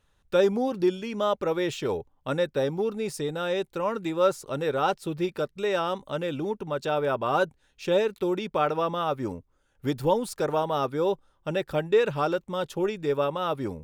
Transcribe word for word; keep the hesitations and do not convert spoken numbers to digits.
તૈમૂર દિલ્હીમાં પ્રવેશ્યો અને તૈમૂરની સેનાએ ત્રણ દિવસ અને રાત સુધી કત્લેઆમ અને લૂંટ મચાવ્યા બાદ શહેર તોડી પાડવામાં આવ્યું, વિધ્વંસ કરવામાં આવ્યો અને ખંડેર હાલતમાં છોડી દેવામાં આવ્યું.